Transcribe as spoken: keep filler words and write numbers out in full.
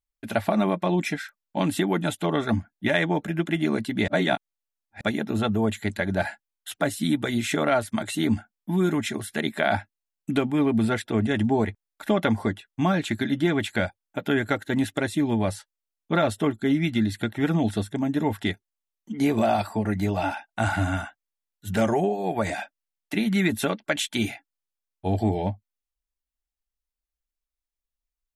Митрофанова получишь. Он сегодня сторожем. Я его предупредил о тебе, а я поеду за дочкой тогда. Спасибо еще раз, Максим. Выручил старика. Да было бы за что, дядь Борь. Кто там хоть, мальчик или девочка? А то я как-то не спросил у вас. Раз только и виделись, как вернулся с командировки. Деваху родила. Ага. Здоровая. Три девятьсот почти. Ого.